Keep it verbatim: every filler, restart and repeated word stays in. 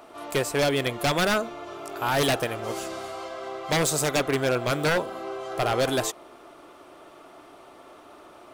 que se vea bien en cámara. Ahí la tenemos. Vamos a sacar primero el mando para verla.